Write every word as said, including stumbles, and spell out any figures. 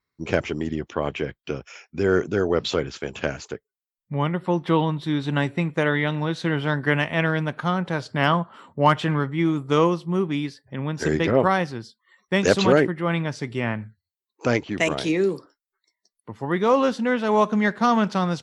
Capture Media Project. Uh, their their website is fantastic. Wonderful, Joel and Susan. I think that our young listeners are going to enter in the contest now, watch and review those movies, and win some big go. prizes. Thanks That's so much right. for joining us again. Thank you, Thank Brian. you. Before we go, listeners, I welcome your comments on this